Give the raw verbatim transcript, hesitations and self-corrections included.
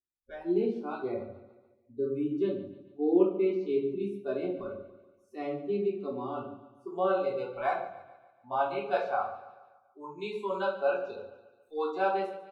पहले शागिर्द division corps ते क्षेत्रीय स्तरें पर सैनिकी की कमान संभालने के परैंत मानेकशा उन्नीस सौ उनहत्तर च फौजा के